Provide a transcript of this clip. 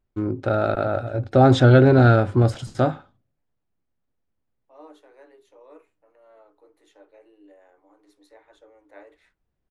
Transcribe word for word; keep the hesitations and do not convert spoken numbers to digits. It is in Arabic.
انت انت طبعا شغال هنا في مصر صح؟ اه، شغال اتش ار. انا كنت شغال مهندس مساحه، شبه ما انت عارف.